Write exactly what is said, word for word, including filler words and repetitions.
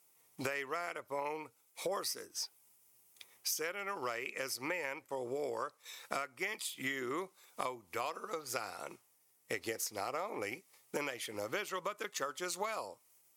They ride upon horses, set in array as men for war against you, O daughter of Zion, against not only the nation of Israel, but the church as well.